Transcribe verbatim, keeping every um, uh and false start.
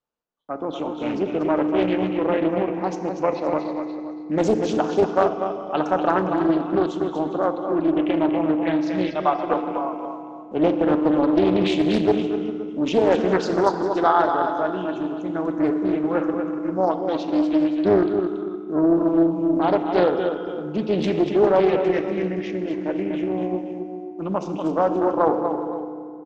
Attention, كان زدت المرة الثانية ممكن راهي الأمور تحسنت برشا برشا. ما زدتش الحقيقة على خاطر عندي كلوز في الكونترات تقول لي كان أظن كان سنين نبعث لهم إلكترا كوماندي نمشي ليبر وجاء في نفس الوقت كالعادة الخليج واثنين وثلاثين واخر الموت ماشي في الدور وعرفت بديت نجيب الدورة هي ثلاثين نمشي للخليج ونمص الغادي والروح.